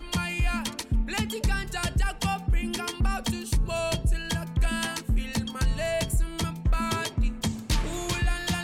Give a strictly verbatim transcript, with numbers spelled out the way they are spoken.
Maya, plenty ganja jack up, bring I'm about to smoke till I can't feel my legs and my body. Ooh la la